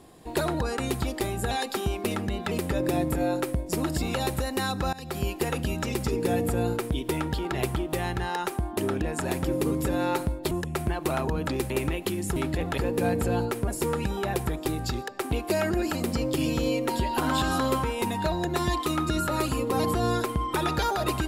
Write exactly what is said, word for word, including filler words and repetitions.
Kawari ki kai zaki minni duka gata, zuciya tana baki karki jijjigata. Idan kina gidana dole zaki huta, na bawa duka nake sai ka gata. Masoyiya take ce dukan ruhin jiki na, ki amshi zobe na kauna kin ji sahibata. Alkawari ki